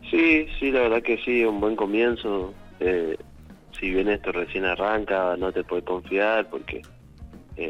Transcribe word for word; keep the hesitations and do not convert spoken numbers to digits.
Sí, sí, la verdad que sí, un buen comienzo. Eh, si bien esto recién arranca, no te puedes confiar porque eh,